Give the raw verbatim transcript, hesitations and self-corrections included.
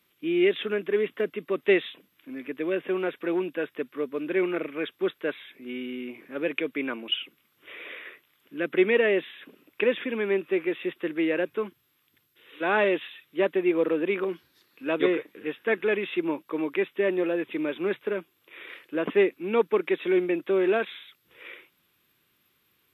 y es una entrevista tipo test, en el que te voy a hacer unas preguntas, te propondré unas respuestas y a ver qué opinamos. La primera es, ¿crees firmemente que existe el villarato? La A es, ya te digo, Rodrigo. La B, está clarísimo como que este año la décima es nuestra. La C, no porque se lo inventó el as.